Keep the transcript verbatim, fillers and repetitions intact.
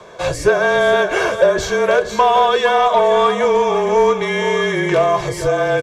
حسين اشرد مايا عيوني يا حسين.